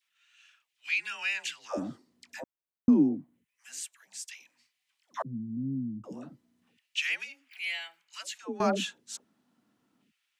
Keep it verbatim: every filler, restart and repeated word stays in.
We know Angela and oh, Miss Springsteen. Jamie? Yeah. Let's go watch